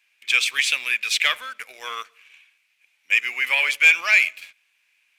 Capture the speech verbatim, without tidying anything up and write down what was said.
just recently discovered, or maybe we've always been right.